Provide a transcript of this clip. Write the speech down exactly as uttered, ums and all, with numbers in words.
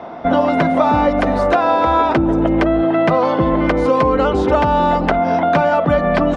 Knows the fight to start. Oh, so I'm strong. Can you break through